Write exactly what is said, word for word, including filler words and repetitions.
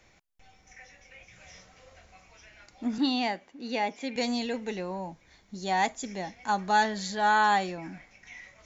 нет я тебя не люблю я тебя обожаю